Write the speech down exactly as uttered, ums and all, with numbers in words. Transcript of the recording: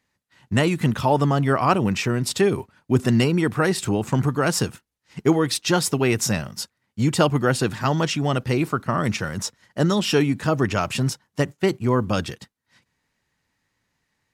Now you can call them on your auto insurance too with the Name Your Price tool from Progressive. It works just the way it sounds. You tell Progressive how much you want to pay for car insurance, and they'll show you coverage options that fit your budget.